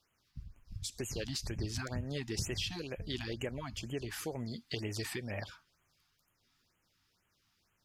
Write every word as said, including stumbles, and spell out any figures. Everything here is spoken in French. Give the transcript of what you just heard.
Spécialiste des araignées des Seychelles, il a également étudié les fourmis et les éphémères.